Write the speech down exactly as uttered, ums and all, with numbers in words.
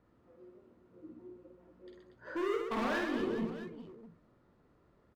Who are you?